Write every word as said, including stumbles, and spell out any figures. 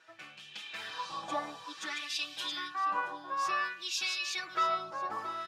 转一转身体，伸一伸手臂。